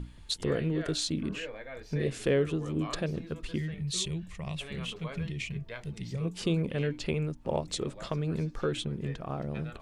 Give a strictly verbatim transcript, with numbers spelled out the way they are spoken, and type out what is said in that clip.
was threatened with a siege, and the affairs of the lieutenant appeared in so prosperous a condition that the young king entertained the thoughts of coming in person into Ireland.